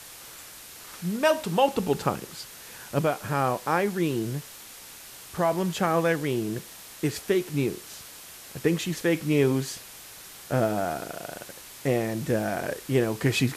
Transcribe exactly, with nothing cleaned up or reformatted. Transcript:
multiple times about how Irene, problem child Irene, is fake news. I think she's fake news, uh, and uh, you know, because she's